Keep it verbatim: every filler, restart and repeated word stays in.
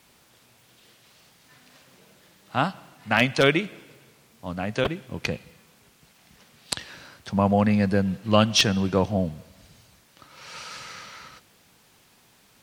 Huh? nine thirty? Oh, nine thirty? Okay. Tomorrow morning and then lunch and we go home.